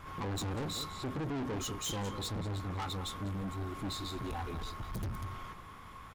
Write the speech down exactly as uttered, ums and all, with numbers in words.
Aleshores, s'ha produït el subsòl que serveix de base als fonaments d'edificis i diaris.